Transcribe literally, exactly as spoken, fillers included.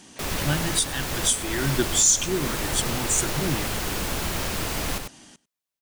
The planet's atmosphere and obscure its more familiar moon.